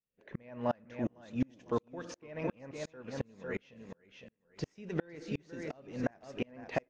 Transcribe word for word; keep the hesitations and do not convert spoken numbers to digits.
command line tools used for report scanning and service enumeration. To see the various uses of in-map scanning, type